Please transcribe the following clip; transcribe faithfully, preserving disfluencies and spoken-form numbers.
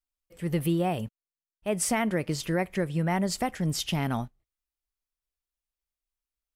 through the V A. Ed Sandrick is director of Humana's Veterans Channel.